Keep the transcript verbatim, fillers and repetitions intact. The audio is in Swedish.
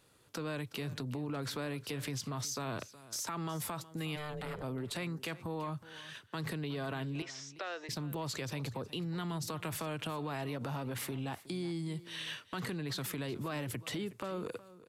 verket och bolagsverket. Det finns massa sammanfattningar. Det här behöver du tänka på. Man kunde göra en lista. Liksom, vad ska jag tänka på innan man startar företag? Vad är det jag behöver fylla i? Man kunde liksom fylla i, vad är det för typ av